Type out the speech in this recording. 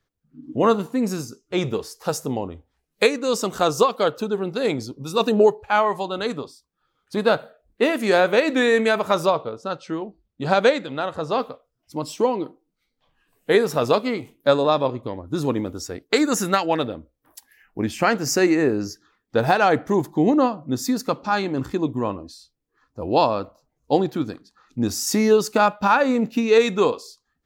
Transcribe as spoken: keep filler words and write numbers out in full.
One of the things is eidos, testimony. Eidos and chazak are two different things. There's nothing more powerful than eidos. See that? If you have eidim, you have a chazaka. It's not true. You have eidim, not a chazaka. It's much stronger. Eidos chazaki, elalav achikoma. This is what he meant to say. Eidos is not one of them. What he's trying to say is that had I proved kuhuna, nesius kapayim and chiluk granos. That what? Only two things. Nesius kapayim ki eidos.